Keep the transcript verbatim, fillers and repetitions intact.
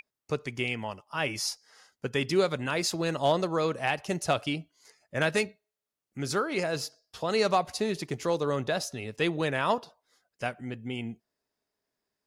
put the game on ice. But they do have a nice win on the road at Kentucky. And I think Missouri has plenty of opportunities to control their own destiny. If they win out, that would mean